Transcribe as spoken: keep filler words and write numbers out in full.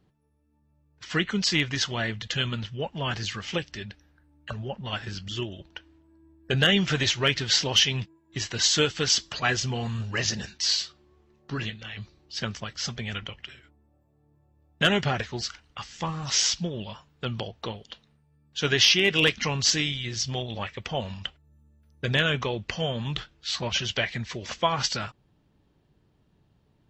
The frequency of this wave determines what light is reflected and what light is absorbed. The name for this rate of sloshing is the surface plasmon resonance. Brilliant name. Sounds like something out of Doctor Who. Nanoparticles are far smaller than bulk gold, so their shared electron sea is more like a pond. The nanogold pond sloshes back and forth faster,